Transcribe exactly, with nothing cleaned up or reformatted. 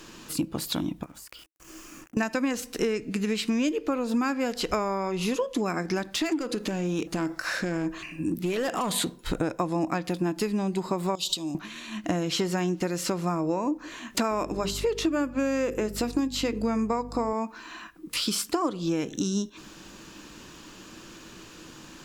nie po stronie polskiej. Natomiast y, gdybyśmy mieli porozmawiać o źródłach, dlaczego tutaj tak y, wiele osób y, ową alternatywną duchowością y, się zainteresowało, to właściwie trzeba by cofnąć się głęboko w historię i